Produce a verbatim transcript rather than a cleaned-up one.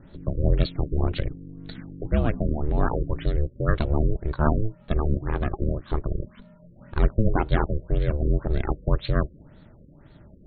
but we just don't want to. We feel like we want more opportunities here to learn and grow than we have at other companies. I think that the opportunity to learn from the experts here